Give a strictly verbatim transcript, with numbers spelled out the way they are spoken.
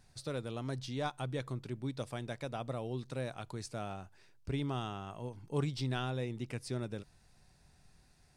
La storia della magia abbia contribuito a Find a Cadabra, oltre a questa prima originale indicazione del